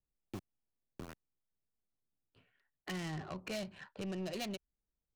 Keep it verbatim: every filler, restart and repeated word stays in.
À, ok, thì mình nghĩ là nếu